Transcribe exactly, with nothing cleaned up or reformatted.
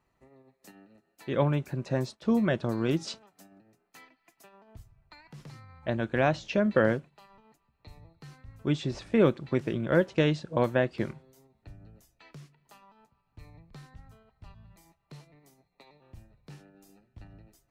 It only contains two metal reeds and a glass chamber, which is filled with inert gas or vacuum.